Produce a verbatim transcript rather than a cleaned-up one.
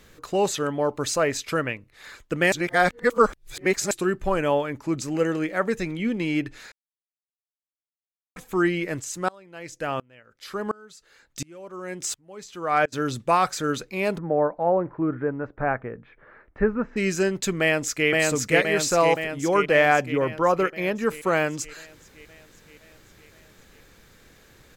closer and more precise trimming. The Magic Mix three point oh includes literally everything you need, free and smelling nice down there. Trimmers, deodorants, moisturizers, boxers, and more, all included in this package. Tis the season to manscape, manscape so get manscape, yourself, manscape, your dad, manscape, your brother, manscape, and your friends